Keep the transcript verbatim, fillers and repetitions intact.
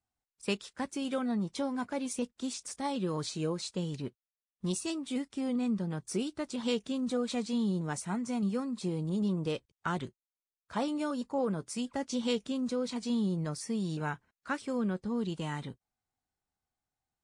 赤褐色の二丁がかり石器質タイルを使用している。にせんじゅうきゅうねんどのついたち平均乗車人員はさんぜんよんじゅうににんである。開業以降のついたち平均乗車人員の推移は下表の通りである。